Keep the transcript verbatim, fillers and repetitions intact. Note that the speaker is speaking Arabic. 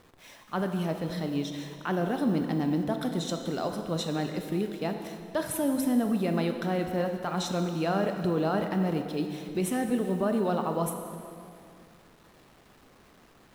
عددها في الخليج، على الرغم من أن منطقة الشرق الأوسط وشمال إفريقيا تخسر سنويا ما يقارب ثلاثة عشر مليار دولار أمريكي بسبب الغبار والعواصف